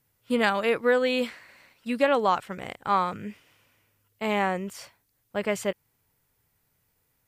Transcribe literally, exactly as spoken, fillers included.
you know, it really, you get a lot from it. Um, and like I said,